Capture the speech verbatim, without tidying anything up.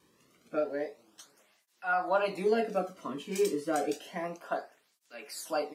But wait. Uh, what I do like about the punchy is that it can cut, like, slightly